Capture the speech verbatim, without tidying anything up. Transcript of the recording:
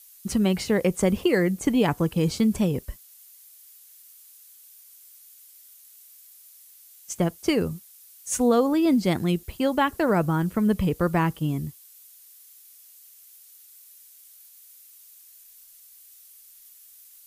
to make sure it's adhered to the application tape. Step two. Slowly and gently peel back the rub-on from the paper backing.